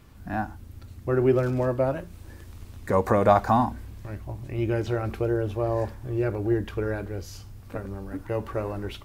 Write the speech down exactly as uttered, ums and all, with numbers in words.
Yeah. Where do we learn more about it? GoPro dot com. Very cool. And you guys are on Twitter as well. You have a weird Twitter address, if I remember it. GoPro underscore.